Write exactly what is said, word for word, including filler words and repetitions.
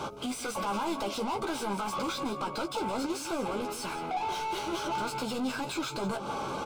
и создавая таким образом воздушные потоки возле своего лица. Просто я не хочу, чтобы